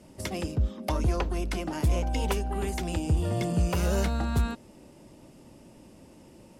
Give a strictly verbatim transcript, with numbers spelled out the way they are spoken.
Me, all your weight in my head, it agrees me. Yeah.